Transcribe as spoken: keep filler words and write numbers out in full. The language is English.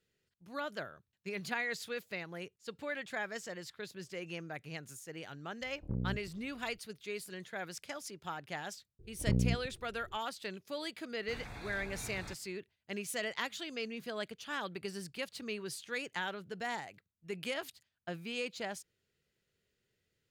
brother. The entire Swift family supported Travis at his Christmas Day game back in Kansas City on Monday. On his New Heights with Jason and Travis Kelce podcast, he said Taylor's brother Austin fully committed wearing a Santa suit, and he said it actually made me feel like a child because his gift to me was straight out of the bag. The gift, a V H S